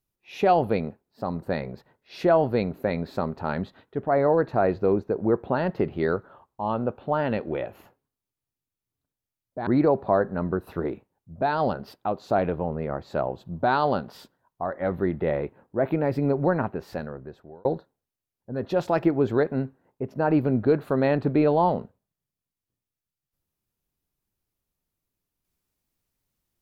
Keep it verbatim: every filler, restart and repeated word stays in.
shelving some things, shelving things sometimes to prioritize those that we're planted here on the planet with. Burrito part number three, balance outside of only ourselves, balance our everyday, recognizing that we're not the center of this world, and that just like it was written, it's not even good for man to be alone.